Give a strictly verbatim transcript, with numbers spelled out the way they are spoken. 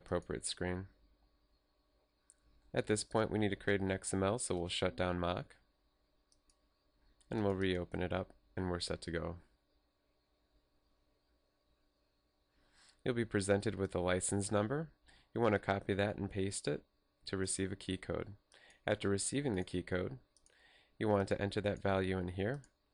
appropriate screen. At this point we need to create an X M L, so we'll shut down mock and we'll reopen it up and we're set to go. You'll be presented with a license number. You want to copy that and paste it to receive a key code. After receiving the key code, you want to enter that value in here